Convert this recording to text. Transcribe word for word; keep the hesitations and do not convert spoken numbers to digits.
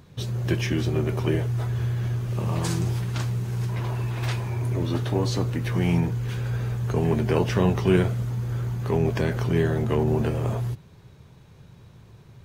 diffusing in the clear. Um, it was a toss-up between going with the Deltron clear, going with that clear, and going with a